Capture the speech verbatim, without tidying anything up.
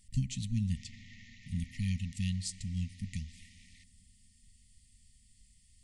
Torches were lit, and the crowd advanced toward the gulf.